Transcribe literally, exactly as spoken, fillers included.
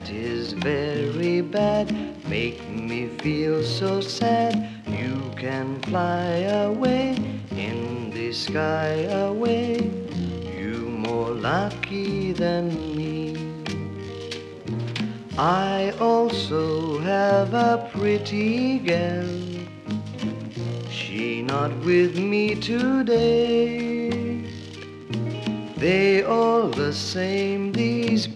'Tis very bad, make me feel so sad. You can fly away in the sky away. You more lucky than me. I also have a pretty gal. She not with me today. They all the same, these